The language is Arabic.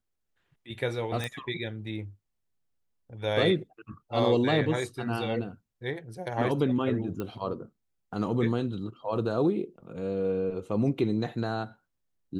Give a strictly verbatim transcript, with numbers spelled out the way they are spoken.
في كذا اغنيه أصل. فيه جامدين، زي طيب. انا اه والله زي بص، هايست ان انا ذا، انا ايه زي انا هايست اوبن ان ذا مايندد روف. للحوار ده. انا اوبن ايه مايندد للحوار ده قوي. آه، فممكن ان احنا